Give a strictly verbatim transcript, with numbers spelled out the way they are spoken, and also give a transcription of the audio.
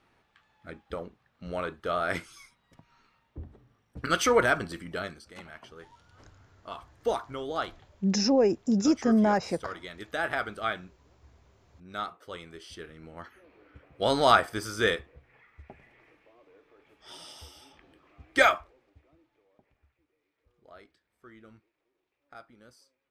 I don't want to die. I'm not sure what happens if you die in this game, actually. Ah, fuck, no light. Джой, иди ты нафиг. Start again. If that happens, I'm not playing this shit anymore. One life, this is it. Go! Light, freedom, happiness.